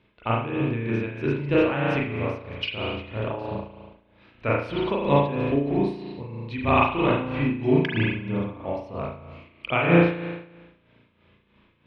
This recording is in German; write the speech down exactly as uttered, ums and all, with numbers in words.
Abbildgesetze sind das Einzige, was Rechtsstaatlichkeit ausmacht. Dazu kommt noch der Fokus und die Beachtung einer viel grundlegenden Aussage. Eine